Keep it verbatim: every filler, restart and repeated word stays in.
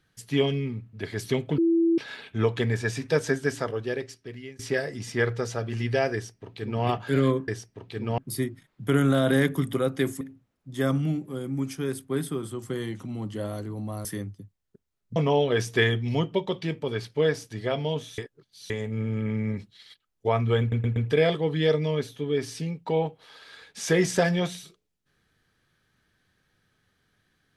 gestión, de gestión cultural, lo que necesitas es desarrollar experiencia y ciertas habilidades, porque Ok, no ha- pero es porque no sí, pero en la área de cultura te fue ya mu- eh, mucho después o eso fue como ya algo más reciente. no, no, este, muy poco tiempo después, digamos, eh, en, cuando en- entré al gobierno estuve cinco, seis años